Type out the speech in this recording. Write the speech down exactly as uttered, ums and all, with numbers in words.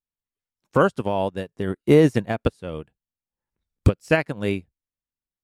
first of all, that there is an episode, but secondly,